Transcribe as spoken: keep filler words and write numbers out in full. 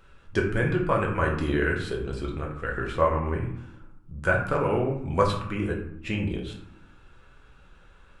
"Depend upon it, my dear," said Missus Nutcracker solemnly, "that fellow must be a genius."